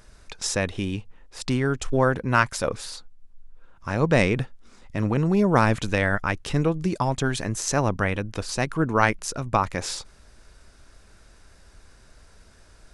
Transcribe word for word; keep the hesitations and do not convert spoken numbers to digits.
said he, "steer toward Naxos." I obeyed, and when we arrived there I kindled the altars and celebrated the sacred rites of Bacchus.